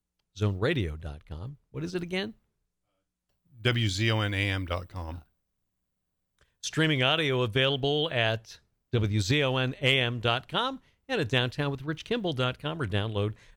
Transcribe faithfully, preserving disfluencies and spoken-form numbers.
zone radio dot com. What is it again? W Z O N A M dot com. Streaming audio available at W Z O N A M dot com and at downtown with rich kimball dot com, or download